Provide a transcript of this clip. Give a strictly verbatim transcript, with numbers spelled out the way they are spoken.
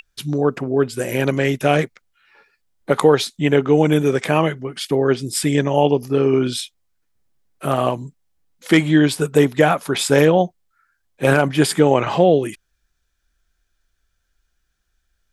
more towards the anime type. Of course, you know, going into the comic book stores and seeing all of those um, figures that they've got for sale, and I'm just going, holy